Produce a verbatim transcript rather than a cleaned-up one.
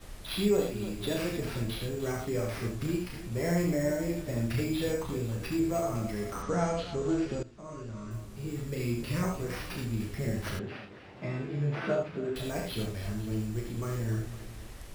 Sheila E., Jessica Simpson, Raphael Sadiq, Mary Mary, Fantasia, Queen Latifah, Andre Crouch, the list goes on and on. He's made countless T V appearances, and even stuff for the Tonight Show band when Ricky Minor